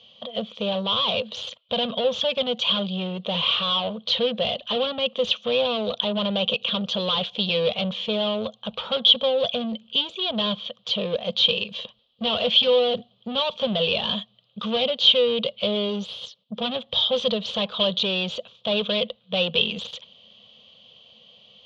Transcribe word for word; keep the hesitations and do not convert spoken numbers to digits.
of their lives. But I'm also going to tell you the how-to bit. I want to make this real. I want to make it come to life for you and feel approachable and easy enough to achieve. Now, if you're not familiar, gratitude is one of positive psychology's favorite babies.